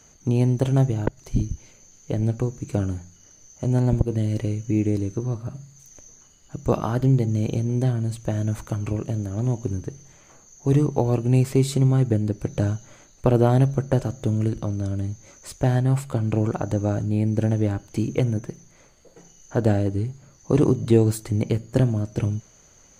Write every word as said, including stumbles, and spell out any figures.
നിയന്ത്രണ വ്യാപ്തി എന്ന ടോപ്പിക്കാണ്. എന്നാൽ നമുക്ക് നേരെ വീഡിയോയിലേക്ക് പോകാം. അപ്പോൾ ആദ്യം തന്നെ എന്താണ് സ്പാൻ ഓഫ് കൺട്രോൾ എന്നാണ് നോക്കുന്നത്. ഒരു ഓർഗനൈസേഷനുമായി ബന്ധപ്പെട്ട പ്രധാനപ്പെട്ട തത്വങ്ങളിൽ ഒന്നാണ് സ്പാൻ ഓഫ് കൺട്രോൾ അഥവാ നിയന്ത്രണ വ്യാപ്തി എന്നത്. അതായത് ഒരു ഉദ്യോഗസ്ഥന് എത്രമാത്രം